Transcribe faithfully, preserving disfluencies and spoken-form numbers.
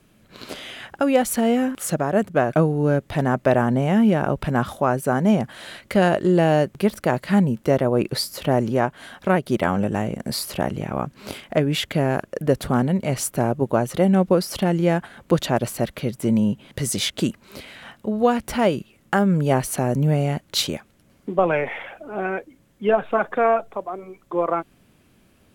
ئەو یاسایە سەبارەت بە ئەو پەنابەرانەیە یا ئەو پەناخوازانەیە کە لە گردگاکانی دەرەوەی ئوسترالیا ڕاگیراون لەلایەن ئوسترالیاوە، ئەویش کە دەتوانن ئێستا بگوازرێنەوە بۆ ئوسترالیا بۆ چارەسەرکردنی پزیشکی. واتای ئەم یاسا نوێیە چییە؟ بەڵێ یاساکە طبعاً گۆڕان